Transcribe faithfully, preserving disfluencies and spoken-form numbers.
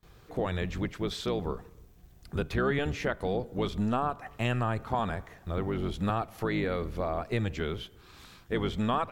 coinage, which was silver. The Tyrian shekel was not aniconic. In other words, it was not free of uh, images. It was not